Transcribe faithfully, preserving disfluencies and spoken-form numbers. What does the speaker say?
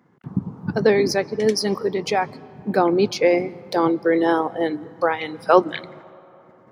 Other executives included Jack Galmiche, Don Brunel, and Brian Feldman.